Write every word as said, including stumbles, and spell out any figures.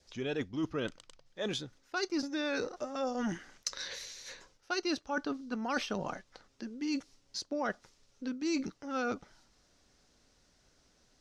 Genetic blueprint. Anderson. Fight is the um, fight is part of the martial art, the big sport, the big uh,